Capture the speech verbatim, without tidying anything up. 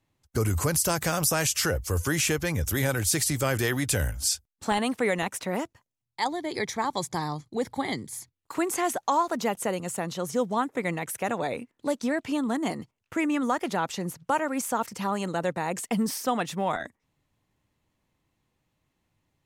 Go to quince.com slash trip for free shipping and three sixty-five day returns. Planning for your next trip? Elevate your travel style with Quince. Quince has all the jet-setting essentials you'll want for your next getaway, like European linen, premium luggage options, buttery soft Italian leather bags, and so much more.